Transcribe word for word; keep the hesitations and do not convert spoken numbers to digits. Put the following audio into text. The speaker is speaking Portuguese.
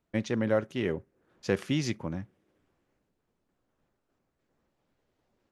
é melhor que eu. Você é físico, né?